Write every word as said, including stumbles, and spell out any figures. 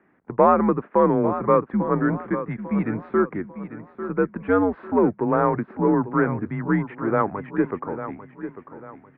The bottom of the funnel was about two hundred fifty feet in circuit, so that the gentle slope allowed its lower brim to be reached without much difficulty.